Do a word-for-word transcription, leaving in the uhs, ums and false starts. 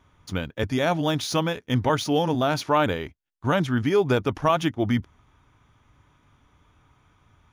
At the Avalanche Summit in Barcelona last Friday, Grimes revealed that the project will be